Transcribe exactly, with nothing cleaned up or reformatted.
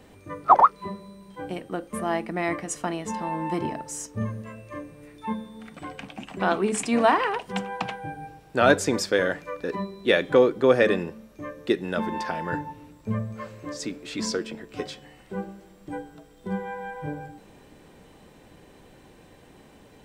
It looked like America's Funniest Home Videos. Well, at least you laughed. No, that seems fair. Uh, yeah, go go ahead and get an oven timer. See, she's searching her kitchen.